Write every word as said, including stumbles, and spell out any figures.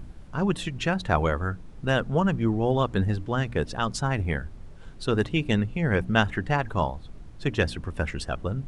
I would suggest, however, that one of you roll up in his blankets outside here, so that he can hear if Master Tad calls, suggested Professor Zeppelin.